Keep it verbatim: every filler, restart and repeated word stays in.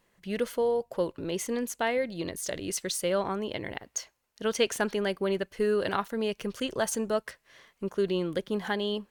beautiful, quote, Mason-inspired unit studies for sale on the internet. It'll take something like Winnie the Pooh and offer me a complete lesson book, including licking honey,